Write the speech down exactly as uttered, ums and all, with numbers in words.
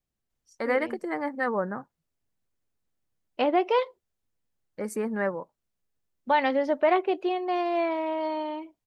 El aire que Sí. tienen es nuevo, ¿no? ¿Es de qué? Es sí es nuevo. Bueno, se supone que tiene.